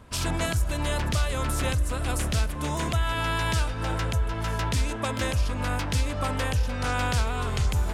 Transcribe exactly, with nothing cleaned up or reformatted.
Больше места нет в моем сердце, оставь туман. Ты помешана, ты помешана.